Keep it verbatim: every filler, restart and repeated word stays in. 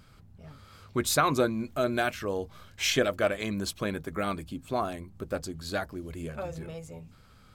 Yeah. Which sounds un- unnatural. Shit, I've got to aim this plane at the ground to keep flying, but that's exactly what he had oh, to do. Oh, it was amazing.